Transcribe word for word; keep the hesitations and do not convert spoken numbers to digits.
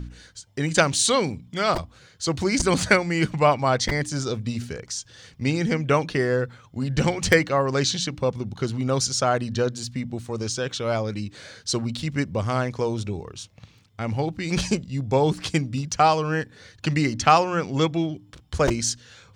anytime soon. No. So please don't tell me about my chances of defects. Me and him don't care. We don't take our relationship public because we know society judges people for their sexuality, so we keep it behind closed doors. I'm hoping you both can be tolerant, can be a tolerant, liberal place